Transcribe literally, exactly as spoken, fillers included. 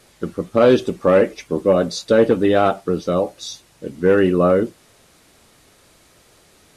The proposed approach provides state-of-the-art results at very low